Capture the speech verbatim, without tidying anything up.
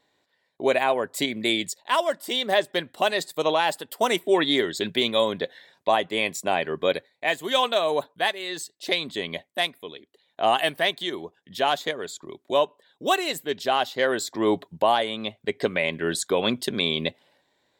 what our team needs. Our team has been punished for the last twenty-four years in being owned by Dan Snyder, but as we all know, that is changing, thankfully. Uh, and thank you, Josh Harris Group. Well, what is the Josh Harris Group buying the Commanders going to mean